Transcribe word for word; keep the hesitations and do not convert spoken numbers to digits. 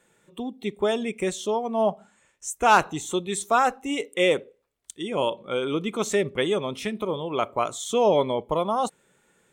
tutti quelli che sono stati soddisfatti, e io eh, lo dico sempre, io non c'entro nulla qua, sono pronostici